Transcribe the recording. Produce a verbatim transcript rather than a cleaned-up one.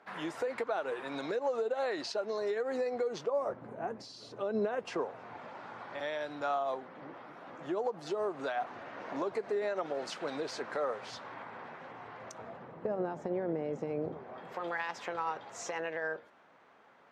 You think about it, in the middle of the day, suddenly everything goes dark. That's unnatural. And uh, you'll observe that. Look at the animals when this occurs. Bill Nelson, you're amazing. Former astronaut, senator.